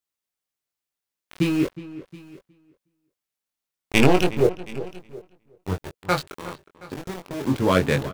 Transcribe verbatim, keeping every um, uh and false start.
In order to work with the customer, it's important to identify